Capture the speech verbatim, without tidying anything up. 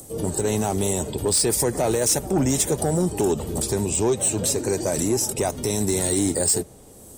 com treinamento, você fortalece a política como um todo. Nós temos oito subsecretarias que atendem aí essa